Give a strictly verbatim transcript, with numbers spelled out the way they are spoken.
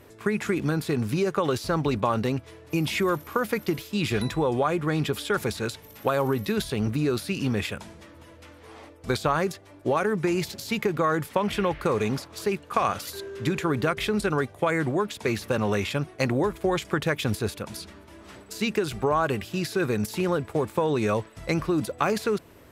Pretreatments in vehicle assembly bonding ensure perfect adhesion to a wide range of surfaces while reducing V O C emission. Besides, water-based Sikagard functional coatings save costs due to reductions in required workspace ventilation and workforce protection systems. Sika's broad adhesive and sealant portfolio includes I S O